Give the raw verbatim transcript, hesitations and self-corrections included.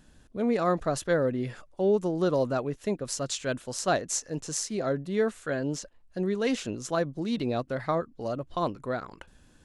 When we are in prosperity, oh, the little that we think of such dreadful sights, and to see our dear friends and relations lie bleeding out their heart blood upon the ground.